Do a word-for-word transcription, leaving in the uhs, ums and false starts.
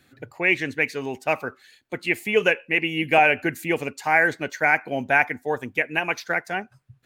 equations makes it a little tougher. But do you feel that maybe you got a good feel for the tires and the track going back and forth and getting that much track time?